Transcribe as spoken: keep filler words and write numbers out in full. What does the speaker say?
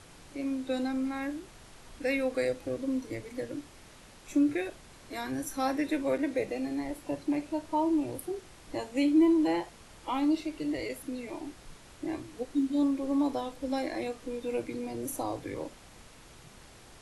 benim dönemlerde yoga yapıyordum diyebilirim. Çünkü yani sadece böyle bedenini esnetmekle kalmıyorsun. Ya zihnin de aynı şekilde esniyor. Yani bulunduğun duruma daha kolay ayak uydurabilmeni sağlıyor.